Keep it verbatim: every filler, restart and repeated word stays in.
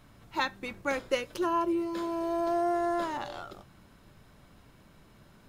Happy birthday, Claudia!